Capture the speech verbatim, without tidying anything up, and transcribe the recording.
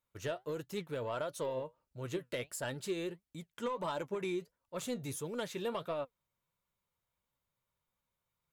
म्हज्या अर्थीक वेव्हाराचो म्हज्या टॅक्सांचेर इतलो भार पडीत अशें दिसूंक नाशिल्लें म्हाका.